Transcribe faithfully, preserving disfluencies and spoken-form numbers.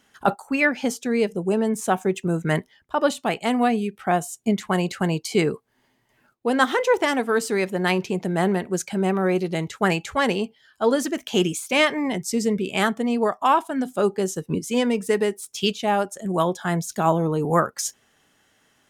A Queer History of the Women's Suffrage Movement, published by N Y U Press in twenty twenty-two. When the one hundredth anniversary of the nineteenth Amendment was commemorated in twenty twenty, Elizabeth Cady Stanton and Susan B. Anthony were often the focus of museum exhibits, teach-outs, and well-timed scholarly works.